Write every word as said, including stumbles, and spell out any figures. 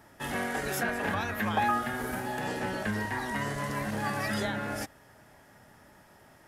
We saw some butterflies. Yeah.